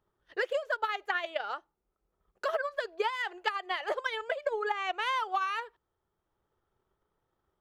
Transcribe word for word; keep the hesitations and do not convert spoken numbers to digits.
แล้วคิดสบายใจเหรอก็รู้สึกแย่เหมือนกันน่ะแล้วทำไมมันไม่ดูแลแม่วะ